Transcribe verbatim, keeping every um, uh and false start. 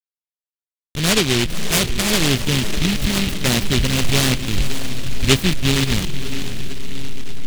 In other words, our power is going three times faster than our galaxy. This is brilliant.